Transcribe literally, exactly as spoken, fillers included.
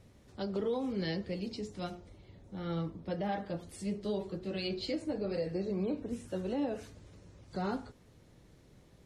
огромное количество э, подарков, цветов, которые я, честно говоря, даже не представляю, как